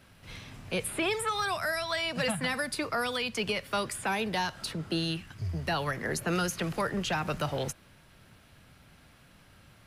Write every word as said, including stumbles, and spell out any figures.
It seems a little early, but it's never too early to get folks signed up to be bell ringers, the most important job of the whole